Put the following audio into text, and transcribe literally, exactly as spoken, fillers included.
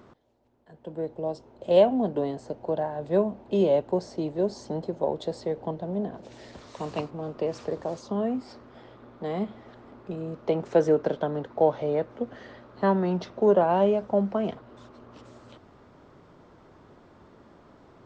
A tuberculose é uma doença curável e é possível sim que volte a ser contaminada. Então tem que manter as precauções, né? E tem que fazer o tratamento correto, realmente curar e acompanhar.